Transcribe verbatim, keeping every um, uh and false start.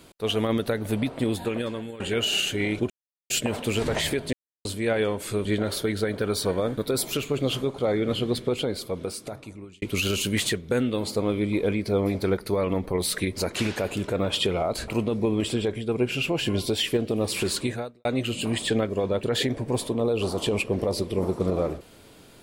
To, że mamy tak wybitnie uzdolnioną młodzież i uczniów, którzy tak świetnie rozwijają w dziedzinach swoich zainteresowań, no to jest przyszłość naszego kraju i naszego społeczeństwa. Bez takich ludzi, którzy rzeczywiście będą stanowili elitę intelektualną Polski za kilka, kilkanaście lat, trudno byłoby myśleć o jakiejś dobrej przyszłości, więc to jest święto nas wszystkich, a dla nich rzeczywiście nagroda, która się im po prostu należy za ciężką pracę, którą wykonywali.